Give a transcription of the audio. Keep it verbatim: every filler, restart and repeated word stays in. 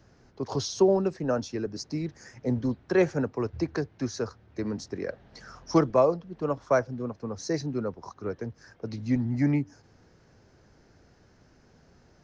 tot gesonde finansiële bestuur en doeltreffende politieke toesig demonstreer. Voorbouwend op die twintig vyf-en-twintig tot twintig ses en twintig begroting wat in Junie